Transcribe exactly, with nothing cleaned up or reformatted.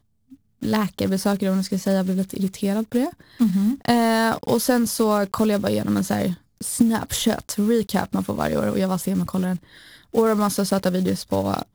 läkarbesök, om man ska säga. Jag blev lite irriterad på det. Mm-hmm. Eh, och sen så kollade jag bara igenom en så här Snapchat recap man får varje år. Och jag var sen och kollade den. Och en massa söta videos på